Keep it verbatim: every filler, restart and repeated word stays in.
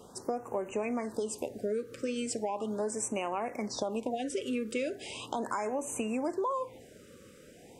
Facebook or join my Facebook group, please, Robin Moses Nail Art, and show me the ones that you do, and I will see you with more.